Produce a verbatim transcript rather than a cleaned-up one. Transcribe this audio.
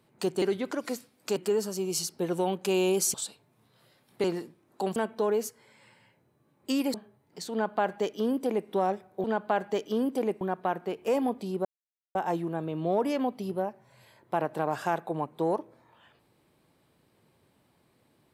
que te, pero yo creo que, que quedes así y dices, perdón, ¿qué es? No sé. Pero con actores, ir es una parte intelectual, una parte intelectual, una parte emotiva, hay una memoria emotiva para trabajar como actor.